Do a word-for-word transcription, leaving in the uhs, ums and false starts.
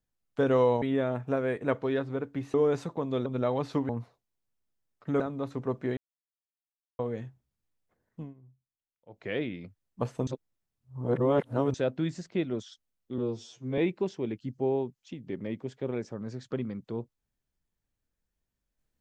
pero ya la, ve- la podías ver pisando de eso cuando, cuando el agua subió, logrando a su propio hijo. Mm, Ok. Bastante. Pero bueno, O sea, tú dices que los, los médicos o el equipo, sí, de médicos que realizaron ese experimento